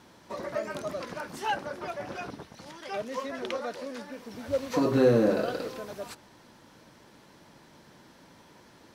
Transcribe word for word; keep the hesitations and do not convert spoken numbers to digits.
for the